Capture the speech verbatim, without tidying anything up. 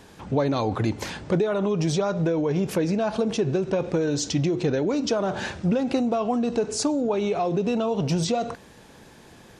وینا وکړي. په دې اړه نور جزئیات د وحید فیضی نه اخلم چې دلته په سټوډیو کې دی. وحید جانا بلنکن باغونډې ته څه وایي او د دې نوښت جزئیات